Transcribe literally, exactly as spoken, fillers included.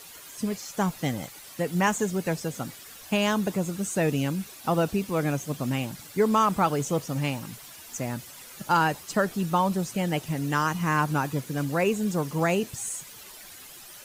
too much stuff in it that messes with their system. Ham because of the sodium, although people are going to slip them ham. Your mom probably slips them ham, Sam. Uh, turkey bones or skin, they cannot have, not good for them. Raisins or grapes,